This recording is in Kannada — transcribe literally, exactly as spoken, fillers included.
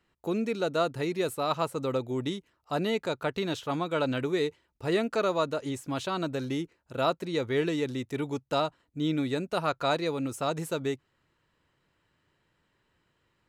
ಕುಂದಿಲ್ಲದ ಧೈರ್ಯ ಸಾಹಸದೊಡಗೂಡಿ ಅನೇಕ ಕಠಿನ ಶ್ರಮಗಳ ನಡುವೆ ಭಯಂಕರವಾದ ಈ ಸ್ಮಶಾನದಲ್ಲಿ ರಾತ್ರಿಯ ವೇಳೆಯಲ್ಲಿ ತಿರುಗುತ್ತಾ ನೀನು ಎಂತಹ ಕಾರ್ಯವನ್ನು ಸಾಧಿಸಬೇ